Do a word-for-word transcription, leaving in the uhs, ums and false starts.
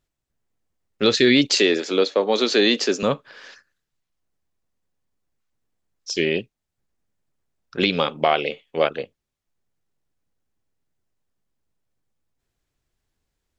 Los ceviches, los famosos ceviches, ¿no? Sí. Lima, vale, vale.